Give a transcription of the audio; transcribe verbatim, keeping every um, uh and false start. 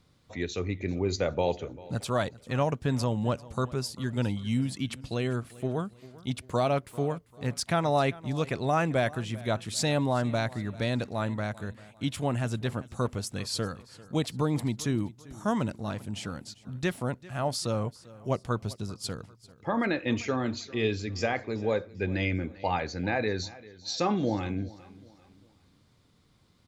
so he can whiz that ball to him. That's right. It all depends on what purpose you're going to use each player for, each product for. It's kind of like you look at linebackers, you've got your Sam linebacker, your bandit linebacker. Each one has a different purpose they serve, which brings me to permanent life insurance. Different, how so? What purpose does it serve? Permanent insurance is exactly what the name implies, and that is someone